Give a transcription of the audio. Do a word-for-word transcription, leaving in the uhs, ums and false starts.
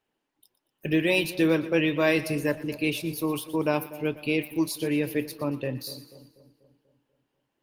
A deranged developer revised his application source code after a careful study of its contents.